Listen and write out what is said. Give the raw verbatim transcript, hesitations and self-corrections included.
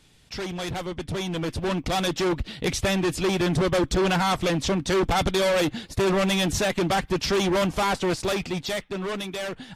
Three might have it between them. It's one. Clonadug extend its lead into about two and a half lengths from two. Papadiore still running in second. Back to three. Run faster. Slightly checked and running there.